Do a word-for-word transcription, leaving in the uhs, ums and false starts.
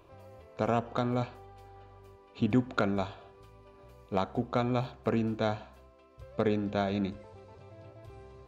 terapkanlah, hidupkanlah, lakukanlah perintah-perintah ini.